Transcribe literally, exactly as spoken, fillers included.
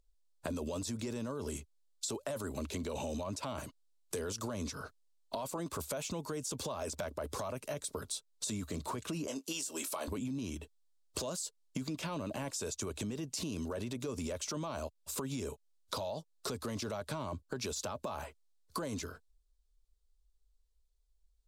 And the ones who get in early so everyone can go home on time. There's Grainger, offering professional-grade supplies backed by product experts so you can quickly and easily find what you need. Plus, you can count on access to a committed team ready to go the extra mile for you. Call, click Grainger dot com, or just stop by. Grainger,